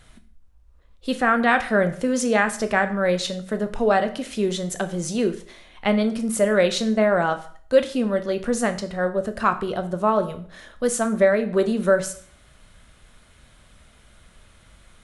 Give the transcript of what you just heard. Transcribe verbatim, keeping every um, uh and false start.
He found out her enthusiastic admiration for the poetic effusions of his youth, and in consideration thereof, good-humoredly presented her with a copy of the volume, with some very witty verse